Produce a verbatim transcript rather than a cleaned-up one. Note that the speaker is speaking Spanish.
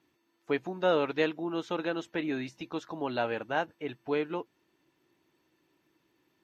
Fue fundador de algunos órganos periodísticos como "La Verdad", "El Pueblo"